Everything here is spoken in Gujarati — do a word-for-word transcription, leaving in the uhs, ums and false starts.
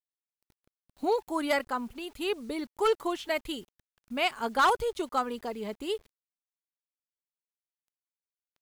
હું કુરિયર કંપનીથી બિલકુલ ખુશ નથી. મેં અગાઉથી ચૂકવણી કરી હતી.